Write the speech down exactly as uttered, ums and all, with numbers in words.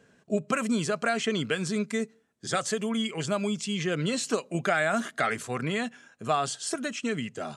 U první zaprášený benzinky za cedulí oznamující, že město Ukiah, Kalifornie, vás srdečně vítá.